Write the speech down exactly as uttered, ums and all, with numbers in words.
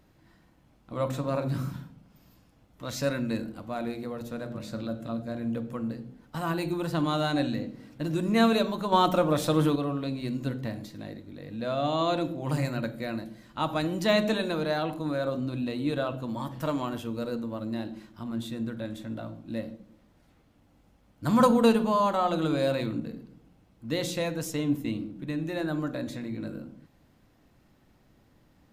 അപ്പോൾ ഡോക്ടർ പറഞ്ഞു പ്രഷറുണ്ട്. അപ്പോൾ ആലോചിക്കുക, പഠിച്ചവരെ പ്രഷറിൽ എത്ര ആൾക്കാരുണ്ട് ഇപ്പോൾ ഉണ്ട്. അത് ആലോചിക്കുമ്പോൾ ഒരു സമാധാനമല്ലേ. എന്നിട്ട് ദുന്യാവിൽ നമുക്ക് മാത്രമേ പ്രഷറും ഷുഗറും ഉള്ളെങ്കിൽ എന്തൊരു ടെൻഷനായിരിക്കില്ലേ. എല്ലാവരും കൂളായി നടക്കുകയാണ്. ആ പഞ്ചായത്തിൽ തന്നെ ഒരാൾക്കും വേറെ ഒന്നുമില്ല, ഈ ഒരാൾക്ക് മാത്രമാണ് ഷുഗർ എന്ന് പറഞ്ഞാൽ ആ മനുഷ്യൻ എന്തൊരു ടെൻഷൻ ഉണ്ടാവും അല്ലേ. നമ്മുടെ കൂടെ ഒരുപാട് ആളുകൾ വേറെയുണ്ട്, ദേ ഷെയർ ദ സെയിം തിങ്. പിന്നെ എന്തിനാണ് നമ്മൾ ടെൻഷൻ അടിക്കുന്നത്?